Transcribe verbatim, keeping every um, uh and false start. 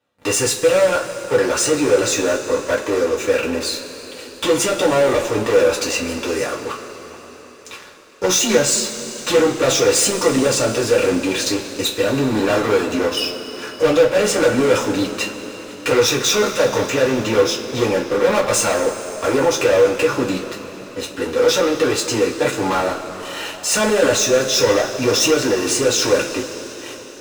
Desesperada por el asedio de la ciudad por parte de Holofernes, quien se ha tomado la fuente de abastecimiento de agua. Osías quiere un plazo de cinco días antes de rendirse, esperando un milagro de Dios, cuando aparece la viuda Judith, que los exhorta a confiar en Dios, y en el programa pasado habíamos quedado en que Judith, esplendorosamente vestida y perfumada, sale de la ciudad sola y Osías le desea suerte,